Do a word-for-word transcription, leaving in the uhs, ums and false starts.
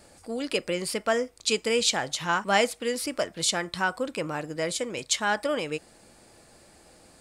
school के principal चित्रेशा Jha, vice principal Prashant Thakur के मार्गदर्शन में छात्रों ने